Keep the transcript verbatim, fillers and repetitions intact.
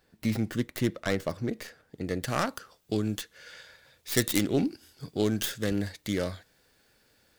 diesen Quick-Tipp einfach mit in den Tag und setz ihn um. Und wenn dir